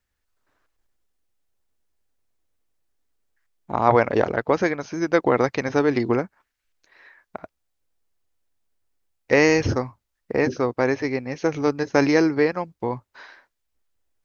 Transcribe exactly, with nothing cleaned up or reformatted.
Ah, bueno, ya, la cosa que no sé si te acuerdas que en esa película, eso, eso, parece que en esa es donde salía el Venom, po.